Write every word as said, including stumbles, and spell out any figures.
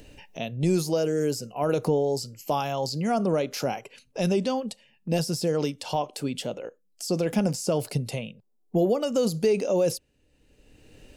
and newsletters and articles and files, and you're on the right track. And they don't necessarily talk to each other, so they're kind of self-contained. Well, one of those big O S